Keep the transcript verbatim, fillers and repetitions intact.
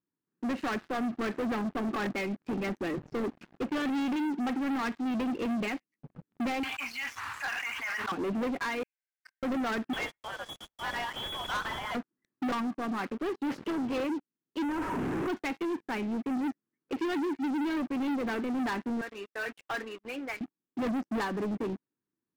the short form versus long form content thing as well. So if you're reading but you're not reading in depth, then it's just surface level knowledge, which I did a lot more long form articles just to gain enough perspective. Is fine. You can just, if you are just giving your opinion without any backing or research or reasoning, then you're just blabbering things.